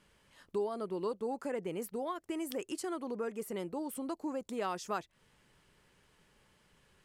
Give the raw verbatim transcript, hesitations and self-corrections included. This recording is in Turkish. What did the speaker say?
Doğu Anadolu, Doğu Karadeniz, Doğu Akdeniz ile İç Anadolu bölgesinin doğusunda kuvvetli yağış var.